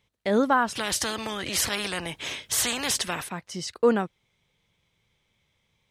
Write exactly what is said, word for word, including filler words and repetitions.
advarsler afsted mod israelerne. Senest var faktisk under